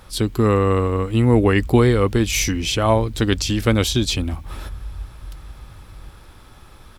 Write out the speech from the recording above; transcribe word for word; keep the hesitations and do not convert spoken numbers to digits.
这个因为违规而被取消这个积分的事情啊。